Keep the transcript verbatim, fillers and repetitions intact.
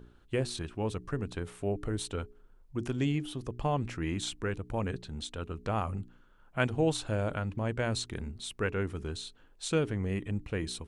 Yes, it was a primitive four-poster, with the leaves of the palm tree spread upon it instead of down, and horsehair and my bearskin spread over this, serving me in place of